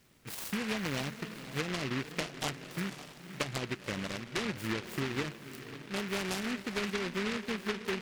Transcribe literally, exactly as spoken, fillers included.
Silvia Nuarte, jornalista aqui da Rádio Câmara. Bom dia, Silvia. Bom dia, Márcio. Bom dia, ouvintes.